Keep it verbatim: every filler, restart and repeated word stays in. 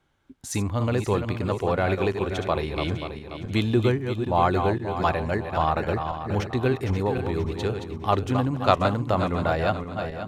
സിംഹങ്ങളെ തോൽപ്പിക്കുന്ന പോരാളികളെക്കുറിച്ച് പറയുകയും വില്ലുകൾ, വാളുകൾ, മരങ്ങൾ, പാറകൾ, മുഷ്ടികൾ എന്നിവ ഉപയോഗിച്ച് അർജുനനും കർണനും തമ്മിലുണ്ടായ